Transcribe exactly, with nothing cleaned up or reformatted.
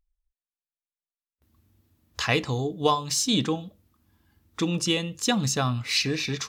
抬头望隙中，中间将相时时处。